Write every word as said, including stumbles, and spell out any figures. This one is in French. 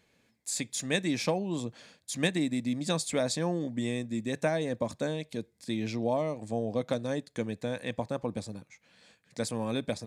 c'est que tu mets des choses, tu mets des, des, des mises en situation ou bien des détails importants que tes joueurs vont reconnaître comme étant importants pour le personnage. À ce moment-là, le personnage